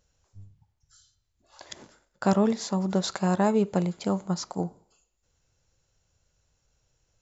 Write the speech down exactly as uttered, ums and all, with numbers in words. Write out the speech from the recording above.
король саудовской аравии полетел в москву